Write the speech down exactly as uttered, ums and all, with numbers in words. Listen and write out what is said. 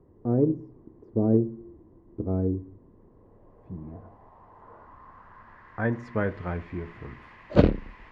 Eins, zwei, drei, vier. Eins, zwei, drei, vier, fünf.